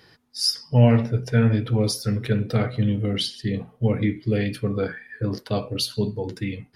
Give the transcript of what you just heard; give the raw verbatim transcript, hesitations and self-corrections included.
Smart attended Western Kentucky University, where he played for the Hilltoppers football team.